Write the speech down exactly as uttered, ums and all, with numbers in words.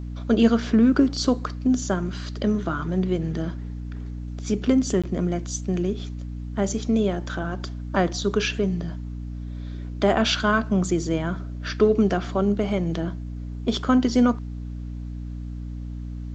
und ihre Flügel zuckten sanft im warmen Winde. Sie blinzelten im letzten Licht, als ich näher trat, allzu geschwinde. Da erschraken sie sehr, stoben davon behende. Ich konnte sie nur